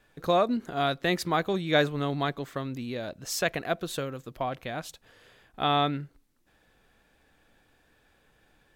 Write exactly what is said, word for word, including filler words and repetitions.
Club. Uh, thanks, Michael. You guys will know Michael from the uh, the second episode of the podcast. Um,